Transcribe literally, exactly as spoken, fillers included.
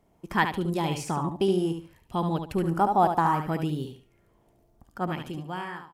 ขาดทุนใหญ่สองปีพอหมดทุนก็พอตายพอดีก็หมายถึงว่า